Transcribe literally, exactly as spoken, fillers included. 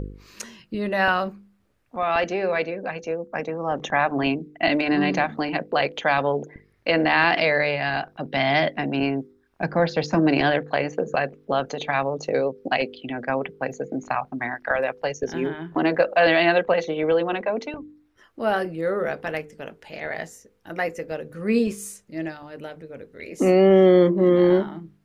you know? Well, I do, I do, I do, I do love traveling. I mean, and mm. I definitely have like traveled in that area a bit. I mean, of course, there's so many other places I'd love to travel to, like, you know, go to places in South America. Are there places you uh-huh. want to go? Are there any other places you really want to go to? Well, Europe. I'd like to go to Paris. I'd like to go to Greece. You know, I'd love to go to Greece. Mm-hmm. You know?